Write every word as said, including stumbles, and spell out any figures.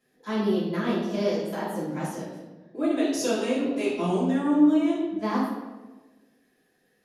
I mean, nine kids, that's impressive. Wait a minute, so they they own their own land? That's